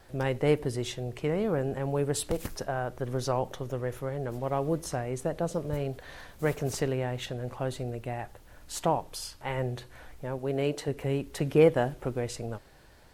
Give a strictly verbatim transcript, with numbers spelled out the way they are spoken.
made their position clear, and, and we respect uh, the result of the referendum. What I would say is that doesn't mean reconciliation and closing the gap stops, and you know we need to keep together progressing them.